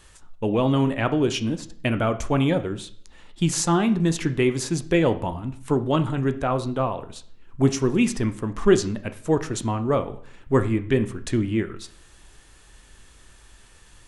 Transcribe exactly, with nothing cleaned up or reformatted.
a well-known abolitionist, and about twenty others, he signed Mister Davis's bail bond for one hundred thousand dollars, which released him from prison at Fortress Monroe, where he had been for two years.